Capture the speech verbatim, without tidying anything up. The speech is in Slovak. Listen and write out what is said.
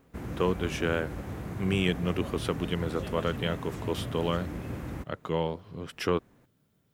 To, že my jednoducho sa budeme zatvárať nejako v kostole, ako čo